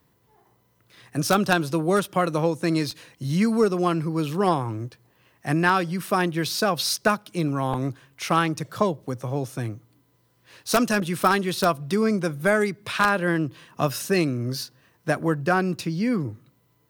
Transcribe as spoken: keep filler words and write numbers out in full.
And sometimes the worst part of the whole thing is you were the one who was wronged, and now you find yourself stuck in wrong, trying to cope with the whole thing. Sometimes you find yourself doing the very pattern of things that were done to you.